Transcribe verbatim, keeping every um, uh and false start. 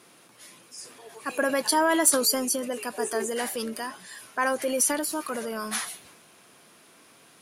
Aprovechaba las ausencias del capataz de la finca para utilizar su acordeón.